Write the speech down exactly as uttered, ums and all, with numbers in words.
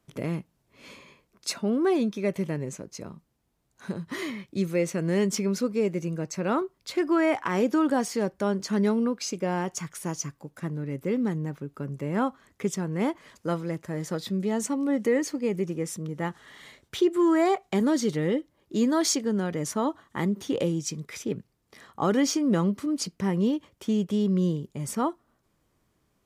때 정말 인기가 대단해서죠. 이 부에서는 지금 소개해드린 것처럼 최고의 아이돌 가수였던 전영록 씨가 작사 작곡한 노래들 만나볼 건데요. 그 전에 러브레터에서 준비한 선물들 소개해드리겠습니다. 피부의 에너지를 이너 시그널에서 안티에이징 크림, 어르신 명품 지팡이 디디미에서